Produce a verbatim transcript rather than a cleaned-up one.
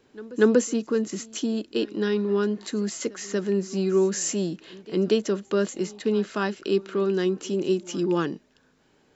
Number sequence is T eight nine one two six seven zero C and date of birth is twenty-fifth April nineteen eighty-one.